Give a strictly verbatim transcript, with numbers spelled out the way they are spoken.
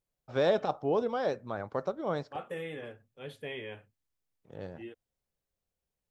Velho, tá podre, mas é, mas é um porta-aviões, Ah, cara. tem, né? Nós tem, é. É.